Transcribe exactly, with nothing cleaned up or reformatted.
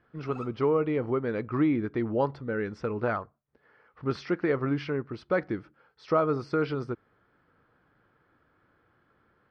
when the majority of women agree that they want to marry and settle down. From a strictly evolutionary perspective, Strava's assertion is that